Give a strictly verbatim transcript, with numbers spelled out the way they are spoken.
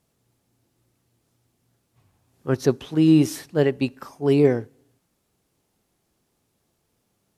Lord, so please let it be clear